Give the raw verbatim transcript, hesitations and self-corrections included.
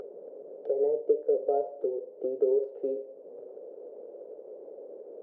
Can I take a bus to Dido Street?